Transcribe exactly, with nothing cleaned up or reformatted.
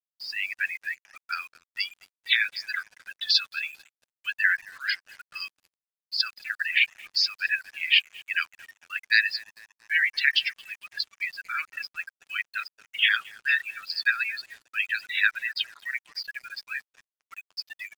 saying anything about the paths that are open to somebody when they're in commercial um, self-determination, self-identification. You know, like that is very textually what this movie is about. Is like Lloyd doesn't have that. He knows his values, but he doesn't have an answer for what he wants to do with his life, what he wants to do